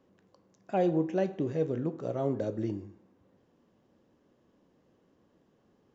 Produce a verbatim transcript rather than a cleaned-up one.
I would like to have a look around Dublin